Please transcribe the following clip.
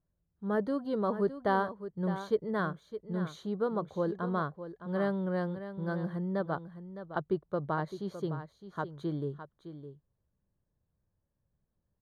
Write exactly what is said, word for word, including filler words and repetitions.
ꯃꯗꯨꯒꯤ ꯃꯍꯨꯠꯇ ꯅꯨꯡꯁꯤꯠꯅ ꯅꯨꯡꯁꯤꯕ ꯃꯈꯣꯜ ꯑꯃ ꯉ꯭ꯔꯪ ꯉ꯭ꯔꯪ ꯉꯪꯍꯟꯅꯕ ꯑꯄꯤꯛꯄ ꯕꯥꯁꯤꯁꯤꯡ ꯍꯥꯞꯆꯤꯜꯂꯤ꯫